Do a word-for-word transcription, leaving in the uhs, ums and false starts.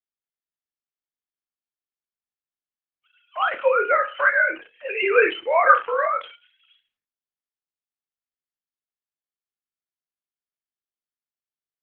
Michael is our friend, and he leaves water for us.